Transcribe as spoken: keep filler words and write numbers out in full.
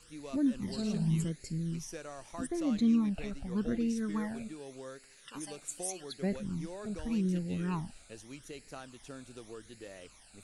you up and worship you. We set our hearts on you. We pray that your Holy Spirit would do a work. We look forward to what you're going to do as we take time to turn to the Word today.